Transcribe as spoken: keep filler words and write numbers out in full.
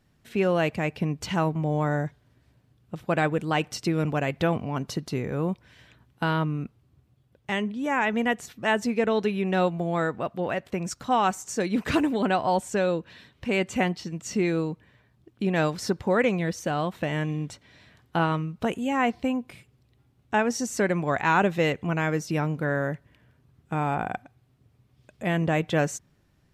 feel like I can tell more of what I would like to do and what I don't want to do. Um, and yeah, I mean, it's, as you get older, you know more what, what things cost. So you kind of want to also pay attention to, you know, supporting yourself. And, um, but yeah, I think I was just sort of more out of it when I was younger. Uh, and I just,